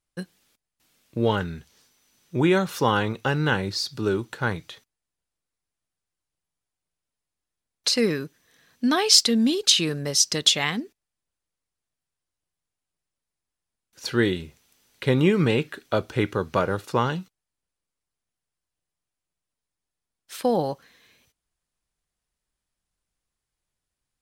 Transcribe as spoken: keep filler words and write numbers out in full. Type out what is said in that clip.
one. We are flying a nice blue kite. two. Nice to meet you, Mister Chen. three. Can you make a paper butterfly? four.